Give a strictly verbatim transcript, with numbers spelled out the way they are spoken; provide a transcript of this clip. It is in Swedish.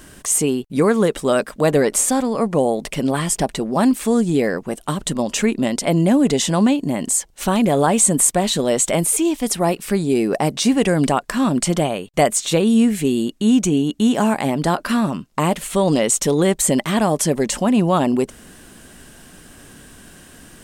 See, your lip look, whether it's subtle or bold, can last up to one full year with optimal treatment and no additional maintenance. Find a licensed specialist and see if it's right for you at Juvederm dot com today. That's J U V E D E R M dot com. Add fullness to lips in adults over twenty-one with